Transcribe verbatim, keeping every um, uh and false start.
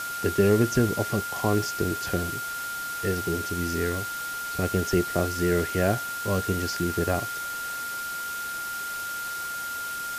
the derivative of a constant term is going to be zero. So I can say plus zero here, or I can just leave it out.